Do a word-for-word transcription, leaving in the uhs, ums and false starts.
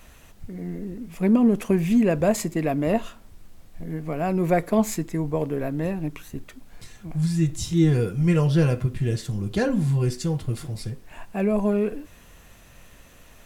Euh, vraiment, notre vie là-bas, c'était la mer. Euh, voilà, nos vacances, c'était au bord de la mer, et puis c'est tout. Vous étiez euh, mélangé à la population locale ou vous restiez entre Français ? Alors, euh,